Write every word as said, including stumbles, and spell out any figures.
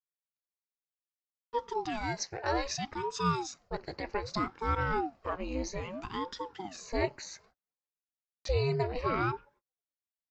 You can do this for other sequences with a different stop codon. I'll be using the A T P six gene that we have.